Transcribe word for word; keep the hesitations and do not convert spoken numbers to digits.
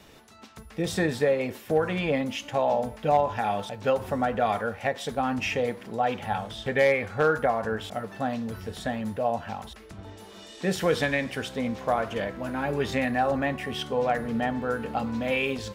This is a forty inch tall dollhouse I built for my daughter, hexagon-shaped lighthouse. Today, her daughters are playing with the same dollhouse. This was an interesting project. When I was in elementary school, I remembered a maze